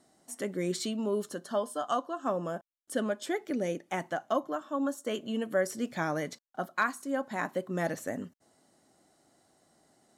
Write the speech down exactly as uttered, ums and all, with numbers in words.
degree, she moved to Tulsa, Oklahoma to matriculate at the Oklahoma State University College of Osteopathic Medicine.